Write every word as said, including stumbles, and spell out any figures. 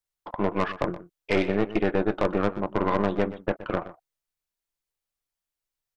якын урнашкан, әйләнә-тирәдәге табигать матурлыгына ямь өстәп тора.